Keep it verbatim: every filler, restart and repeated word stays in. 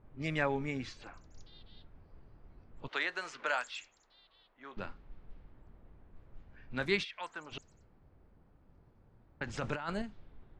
nie miało miejsca. Oto jeden z braci, Juda, na wieść o tym, że zabrany,